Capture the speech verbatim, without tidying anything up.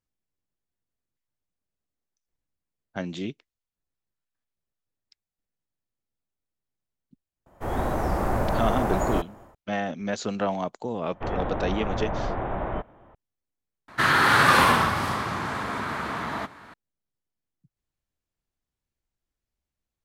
हाँ जी। हाँ हाँ बिल्कुल। मैं मैं सुन रहा हूँ आपको, आप थोड़ा बताइए मुझे।